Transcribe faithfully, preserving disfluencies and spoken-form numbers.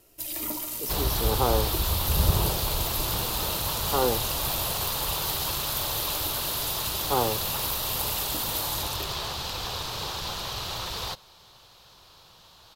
そうですね、はい。はい。はい。